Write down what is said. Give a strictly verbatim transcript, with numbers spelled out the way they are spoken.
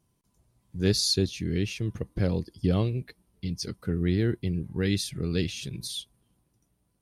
This situation propelled Young into a career in race relations.